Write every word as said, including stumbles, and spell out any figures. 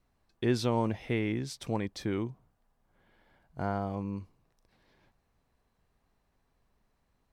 Izone Hayes, twenty-two. Um,